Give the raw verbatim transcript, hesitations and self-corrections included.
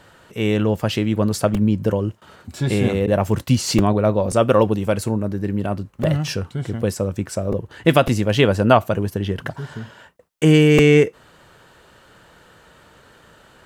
e lo facevi quando stavi in mid-roll, sì, ed sì. era fortissima quella cosa, però lo potevi fare solo in un determinato patch, uh-huh, sì, che sì. poi è stata fissata dopo. E infatti si faceva, si andava a fare questa ricerca. Sì, sì. E